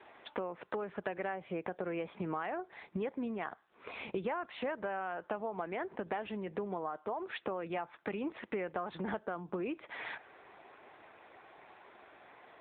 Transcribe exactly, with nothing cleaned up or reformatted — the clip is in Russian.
что в той фотографии, которую я снимаю, нет меня. И я вообще до того момента даже не думала о том, что я в принципе должна там быть.